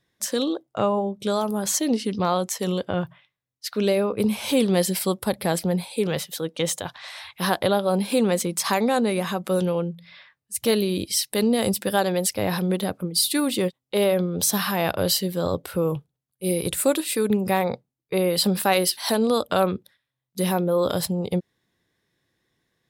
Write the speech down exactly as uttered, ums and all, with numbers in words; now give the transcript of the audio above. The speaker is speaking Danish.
til, og glæder mig sindssygt meget til at skulle lave en hel masse fed podcast med en hel masse fede gæster. Jeg har allerede en hel masse i tankerne. Jeg har både nogle forskellige spændende og inspirerende mennesker, jeg har mødt her på mit studie. Øhm, så har jeg også været på øh, et fotoshoot en gang, øh, som faktisk handlede om det her med at sådan